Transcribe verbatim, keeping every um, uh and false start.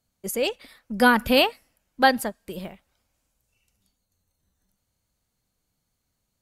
से गांठें बन सकती है।